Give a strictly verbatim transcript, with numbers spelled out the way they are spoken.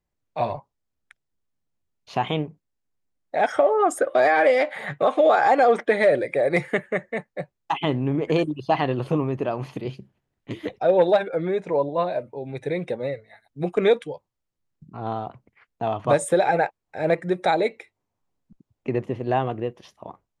اه. شاحن. يا خلاص هو يعني، ما هو انا قلتها لك يعني. شاحن ايه اللي شاحن اللي طوله متر او مترين؟ اي والله يبقى متر، والله ومترين كمان يعني ممكن يطول. اه. طب افكر. بس لا، انا انا كدبت عليك. كدبت في الله، ما كدبتش طبعا.